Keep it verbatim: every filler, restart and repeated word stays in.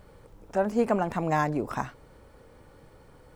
เจ้าหน้าที่กำลังทำงานอยู่ค่ะ